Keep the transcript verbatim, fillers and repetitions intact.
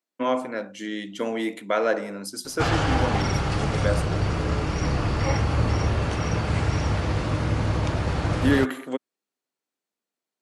off, né, de John Wick, bailarina. Não sei se você assistiu John Wick, universo. E aí, o que, que você...